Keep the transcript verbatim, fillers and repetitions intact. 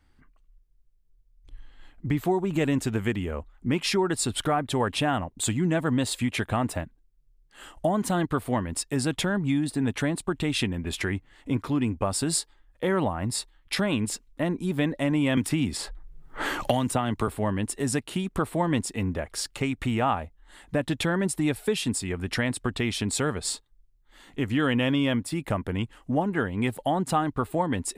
Before we get into the video, make sure to subscribe to our channel so you never miss future content. On-time performance is a term used in the transportation industry, including buses, airlines, trains, and even N E M Ts. On-time performance is a key performance index, K P I, that determines the efficiency of the transportation service. If you're an N E M T company wondering if on-time performance